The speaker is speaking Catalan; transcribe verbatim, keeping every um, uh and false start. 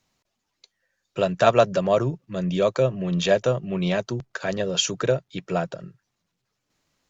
Plantà blat de moro, mandioca, mongeta, moniato, canya de sucre i plàtan.